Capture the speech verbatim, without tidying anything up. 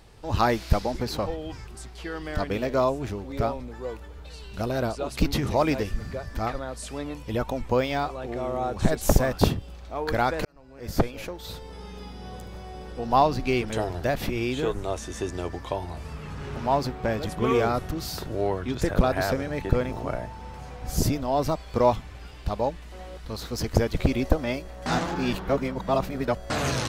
no high, tá bom, pessoal? Tá bem legal o jogo, tá? Galera, o Kit Holiday, tá? Ele acompanha o headset Kraken Essentials, o mouse gamer Death Adder, o mousepad Goliathus e o teclado semi-mecânico Sinosa Pro, tá bom? Então se você quiser adquirir também, e é o Game com ela, fim vídeo.